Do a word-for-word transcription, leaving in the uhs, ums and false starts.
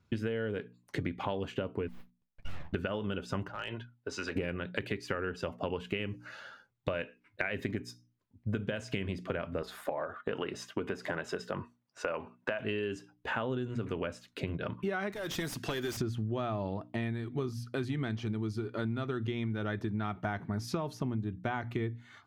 there that could be polished up with development of some kind. This is, again, a, a Kickstarter self-published game, but I think it's the best game he's put out thus far, at least with this kind of system. So that is Paladins of the West Kingdom. Yeah, I got a chance to play this as well. And it was, as you mentioned, it was a, another game that I did not back myself. Someone did back it.